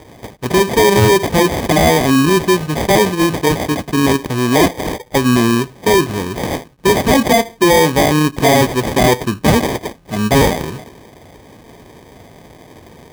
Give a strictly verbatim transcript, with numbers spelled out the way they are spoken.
It is a new taste style and uses the same resources to make a lot of new flavors. The contact will then cause the style to burst and blow.